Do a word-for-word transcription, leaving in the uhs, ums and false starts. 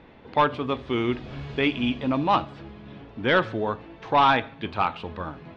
parts of the food they eat in a month. Therefore, try Detoxil Burn.